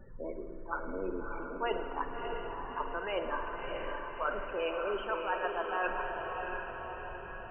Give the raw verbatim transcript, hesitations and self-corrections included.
treinta mil, cincuenta, por lo menos, porque ellos van a tratar